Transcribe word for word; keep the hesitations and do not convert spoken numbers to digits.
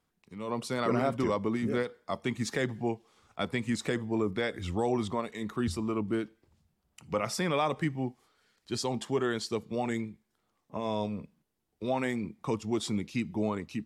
You know what I'm saying? I really do. I believe yeah. that. I think he's capable. I think he's capable of that. His role is going to increase a little bit. But I've seen a lot of people just on Twitter and stuff wanting um, wanting Coach Woodson to keep going and keep